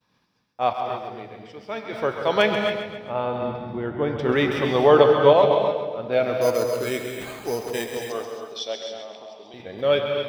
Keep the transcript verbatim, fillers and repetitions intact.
after the meeting. So thank you for coming, and we're going to read from the Word of God, and then our brother Craig will take over the second half of the meeting. Now,